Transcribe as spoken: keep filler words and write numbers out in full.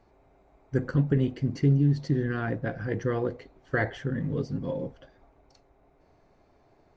The company continues to deny that hydraulic fracturing was involved.